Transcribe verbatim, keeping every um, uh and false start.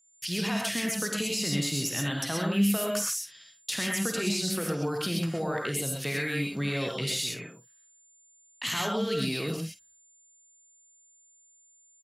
If you have transportation issues, and I'm telling you folks, transportation for the working poor is a very real issue. How will you